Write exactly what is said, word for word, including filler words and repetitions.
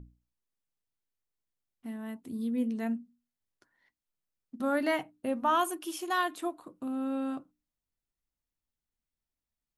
Evet, iyi bildin. Böyle e, bazı kişiler çok e,